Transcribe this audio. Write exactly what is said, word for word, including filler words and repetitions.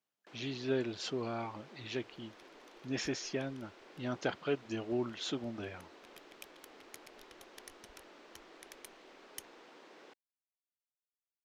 Gisèle Soard et Jackie Nessessian y interprètent des rôles secondaires.